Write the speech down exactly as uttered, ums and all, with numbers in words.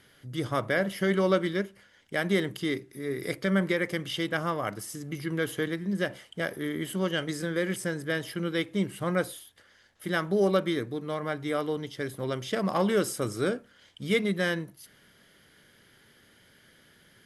bir haber şöyle olabilir. Yani diyelim ki e, eklemem gereken bir şey daha vardı. Siz bir cümle söylediğinizde ya e, Yusuf Hocam izin verirseniz ben şunu da ekleyeyim sonra s- filan bu olabilir. Bu normal diyaloğun içerisinde olan bir şey ama alıyor sazı yeniden